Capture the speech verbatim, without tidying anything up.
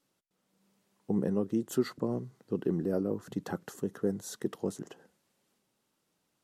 Um Energie zu sparen, wird im Leerlauf die Taktfrequenz gedrosselt.